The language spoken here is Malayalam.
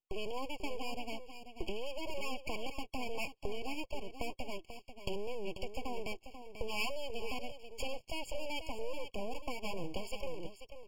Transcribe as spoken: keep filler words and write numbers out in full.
വിനോദസഞ്ചാരികൾ ഭീകരമായി കൊല്ലപ്പെട്ടുവെന്ന നിരവധി റിപ്പോർട്ടുകൾ എന്നെ ഞെട്ടിച്ചതുകൊണ്ട് ഞാൻ ഈ വിവരം ഹിൽ സ്റ്റേഷനിലേക്ക് ഒന്നും ടൂർ പോകാൻ ഉദ്ദേശിക്കുന്നു.